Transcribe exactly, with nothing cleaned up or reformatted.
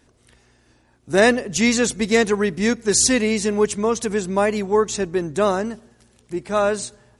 Then Jesus began to rebuke the cities in which most of his mighty works had been done, because